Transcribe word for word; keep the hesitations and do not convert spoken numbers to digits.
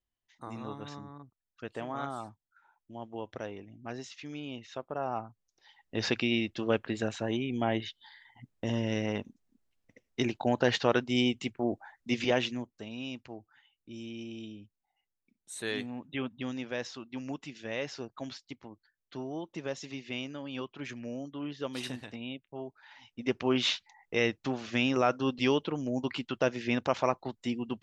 de novo, assim. Ah, Foi até que massa. uma, uma boa pra ele. Mas esse filme, só pra. Eu sei que tu vai precisar sair, mas é, ele conta a história de, tipo, de viagem no tempo e de Sei. um, de um, de um universo, de um multiverso, como se, tipo, tu tivesse vivendo em outros mundos ao mesmo tempo e depois é, tu vem lá do, de outro mundo que tu tá vivendo para falar contigo do